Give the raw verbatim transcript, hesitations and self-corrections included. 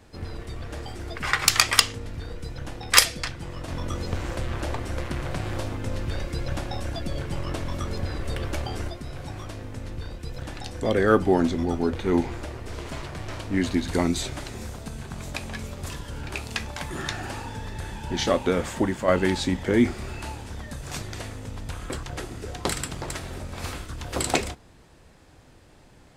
A lot of airbornes in World War Two used these guns. They shot the forty-five A C P.